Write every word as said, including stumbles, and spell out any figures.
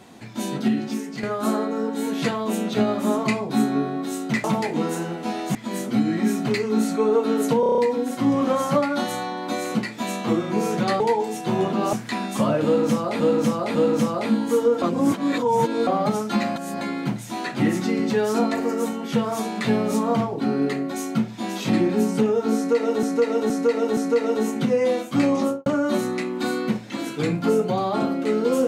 Gece canım uşanca halı, halı Yıldız göz oldular, ırak oldular Kaylılar, ırak, ırak, ırak Gece canım uşanca halı Şirin söz, döz, döz, döz, döz, döz